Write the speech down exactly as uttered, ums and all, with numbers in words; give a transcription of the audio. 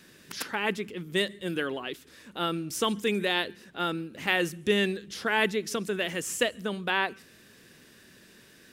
tragic event in their life, um, something that um, has been tragic, something that has set them back.